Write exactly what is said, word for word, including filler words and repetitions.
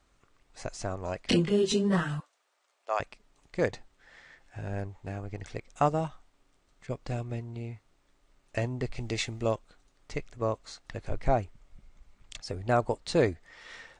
What's that sound like? Engaging now. Like, good. And now we're going to click Other, drop down menu, end a condition block, tick the box, click OK. So we've now got two.